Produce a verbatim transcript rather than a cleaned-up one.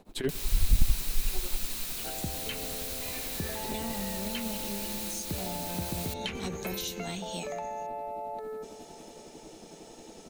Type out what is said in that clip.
two. Now I'm wearing my earrings and I brush my hair.